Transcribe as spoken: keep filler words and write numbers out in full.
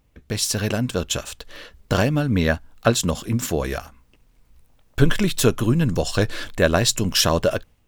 Bessere Landwirtschaft, dreimal mehr als noch im Vorjahr. Pünktlich zur Grünen Woche der Leistungsschau der